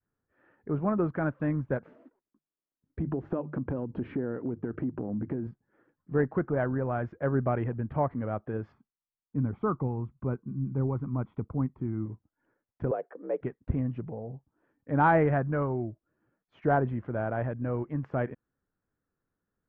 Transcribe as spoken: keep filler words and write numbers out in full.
it was one of those kind of things that people felt compelled to share it with their people, because very quickly I realized everybody had been talking about this in their circles, but there wasn't much to point to to like make it tangible. And I had no strategy for that. I had no insight